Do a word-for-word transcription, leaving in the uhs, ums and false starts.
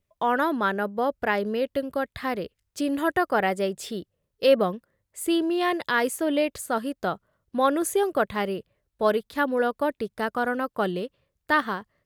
ଅଣମାନବ ପ୍ରାଇମେଟ୍‌ଙ୍କଠାରେ ଚିହ୍ନଟ କରାଯାଇଛି ଏବଂ ସିମିଆନ୍ ଆଇସୋଲେଟ୍ ସହିତ ମନୁଷ୍ୟଙ୍କଠାରେ ପରୀକ୍ଷାମୂଳକ ଟୀକାକରଣ କଲେ ତାହା